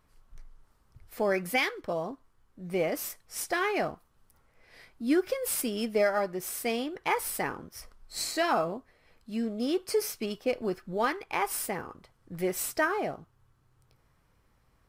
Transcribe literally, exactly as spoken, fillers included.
For example, this style. You can see there are the same S sounds, so you need to speak it with one S sound, this style.